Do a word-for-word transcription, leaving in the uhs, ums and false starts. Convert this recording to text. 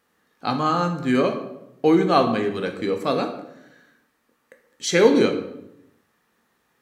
Aman diyor, oyun almayı bırakıyor falan. Şey oluyor.